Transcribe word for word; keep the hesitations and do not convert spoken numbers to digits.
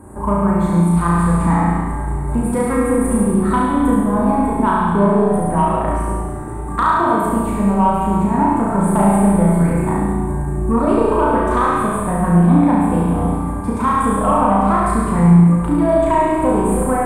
corporation's tax return. These differences can be hundreds of millions, if not billions of dollars. Apple was featured in the Wall Street Journal for precisely this reason. Relating corporate tax expense on the income statement to taxes owed on a tax return can do a charge that is square